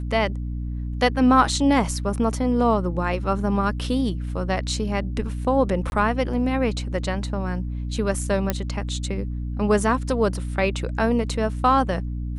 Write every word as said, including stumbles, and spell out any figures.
that that the Marchioness was not in law the wife of the Marquis, for that she had before been privately married to the gentleman she was so much attached to, and was afterwards afraid to own it to her father,